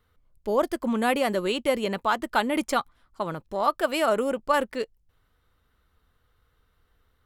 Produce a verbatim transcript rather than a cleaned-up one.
போறதுக்கு முன்னாடி அந்த வெயிட்டர் என்ன பார்த்து கண்ணடிச்சான், அவன பாக்கவே அருவருப்பா இருக்கு.